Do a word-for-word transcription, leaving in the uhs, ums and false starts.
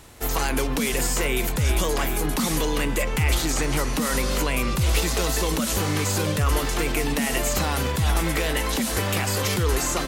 Find a way to save her life from crumbling to ashes in her burning flame. She's done so much for me, so now I'm thinking that it's time. I'm gonna check the castle, surely something